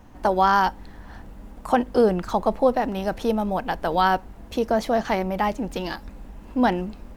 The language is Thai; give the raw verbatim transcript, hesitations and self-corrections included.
แต่ว่าคนอื่นเขาก็พูดแบบนี้กับพี่มาหมดอะแต่ว่าพี่ก็ช่วยใครไม่ได้จริงๆอะเหมือน